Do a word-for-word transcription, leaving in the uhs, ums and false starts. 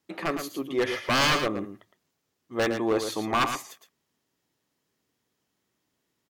kannst du dir sparen, wenn du es so machst.